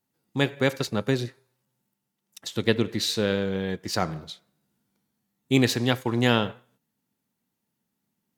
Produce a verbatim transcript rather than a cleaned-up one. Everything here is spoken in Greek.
μέχρι που έφτασε να παίζει στο κέντρο της, ε, της άμυνας. Είναι σε μια φουρνιά